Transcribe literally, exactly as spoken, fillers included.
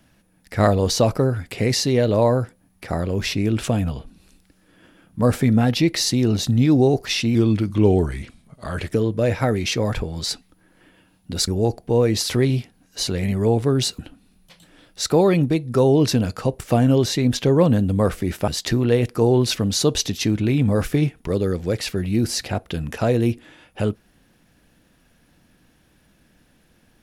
Carlow Soccer, K C L R, Carlow Shield Final. Murphy Magic seals New Oak Shield glory. Article by Harry Shorthose. The Scoak Boys three, Slaney Rovers. Scoring big goals in a cup final seems to run in the Murphy fans. Two late goals from substitute Lee Murphy, brother of Wexford Youth's captain Kiley, helped